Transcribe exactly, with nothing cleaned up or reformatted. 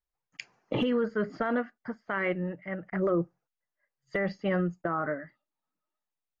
He was the son of Poseidon and Alope, Circe's daughter.